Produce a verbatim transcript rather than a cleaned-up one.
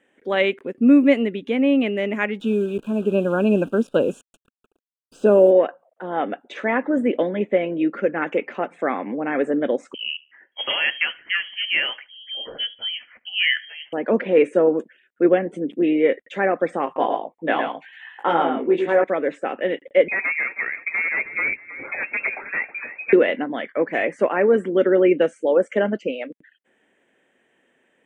like with movement in the beginning, and then how did you, you kind of get into running in the first place? So um, track was the only thing you could not get cut from when I was in middle school. Like, okay, so we went and we tried out for softball. No, um, we tried out for other stuff, and it, it do it. And I'm like, okay, so I was literally the slowest kid on the team.